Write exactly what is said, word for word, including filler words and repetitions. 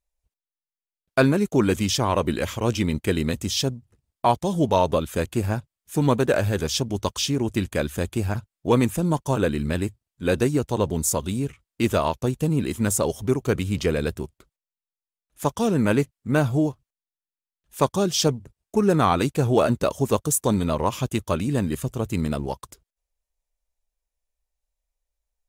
الملك الذي شعر بالإحراج من كلمات الشاب أعطاه بعض الفاكهة، ثم بدأ هذا الشاب تقشير تلك الفاكهة، ومن ثم قال للملك: لدي طلب صغير، إذا أعطيتني الإذن سأخبرك به جلالتك. فقال الملك: ما هو؟ فقال الشاب: كل ما عليك هو أن تأخذ قسطا من الراحة قليلا لفترة من الوقت.